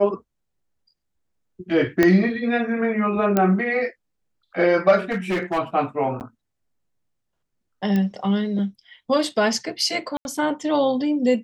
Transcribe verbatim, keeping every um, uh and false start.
Yol- Evet, beynini dinlendirmenin yollarından biri e, başka bir şeye konsantre olmak. Evet, aynen. Hoş başka bir şeye konsantre olayım